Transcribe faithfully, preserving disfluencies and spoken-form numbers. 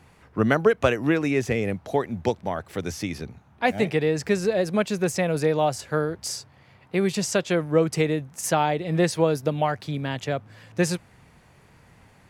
remember it, but it really is a, an important bookmark for the season. I right? think it is, because as much as the San Jose loss hurts, it was just such a rotated side, and this was the marquee matchup. This is